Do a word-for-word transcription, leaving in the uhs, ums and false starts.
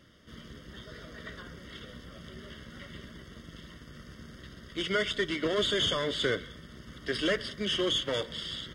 Ich möchte die große Chance des letzten Schlussworts